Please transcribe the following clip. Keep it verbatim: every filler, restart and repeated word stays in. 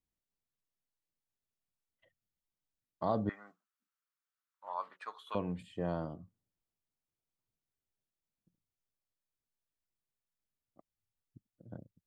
Abi benim abi çok zormuş ya.